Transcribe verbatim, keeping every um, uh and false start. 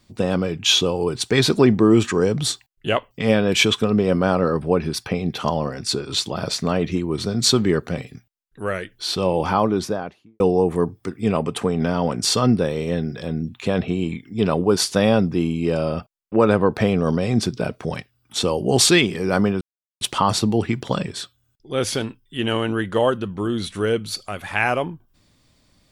damage. So it's basically bruised ribs. Yep. And it's just going to be a matter of what his pain tolerance is. Last night he was in severe pain. Right. So how does that heal over, you know, between now and Sunday? And, and can he, you know, withstand the uh, whatever pain remains at that point? So we'll see. I mean, it's possible he plays. Listen, you know, in regard to bruised ribs, I've had them.